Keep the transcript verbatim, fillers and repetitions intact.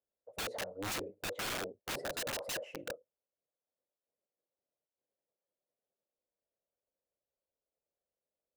非常愉悦，我就不想再跑下去了。